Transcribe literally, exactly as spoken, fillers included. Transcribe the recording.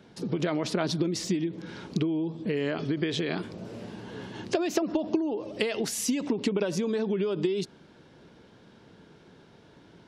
de amostragem de domicílio do, é, do I B G E. Então, esse é um pouco é, o ciclo que o Brasil mergulhou desde